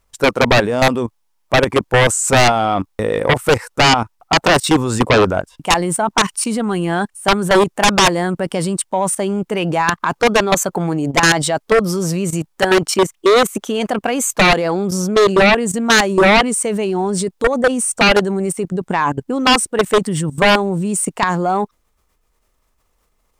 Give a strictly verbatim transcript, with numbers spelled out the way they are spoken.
está trabalhando para que possa é, ofertar atrativos de qualidade. Carlinhos, a partir de amanhã, estamos aí trabalhando para que a gente possa entregar a toda a nossa comunidade, a todos os visitantes, esse que entra para a história, um dos melhores e maiores réveillons de toda a história do município do Prado. E o nosso prefeito Gilvão, o vice Carlão,